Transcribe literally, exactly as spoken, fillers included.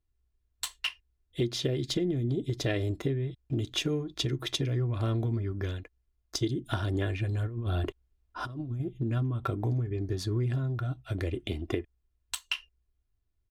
Ekiyai ky'enyonyi ekya Entebbe nikyo kirikukirayo obuhanga omu Uganda. Kiri aha nyanja Nalubaale hamwe n'amaka g'omwebembezi w'eihanga agari Entebbe.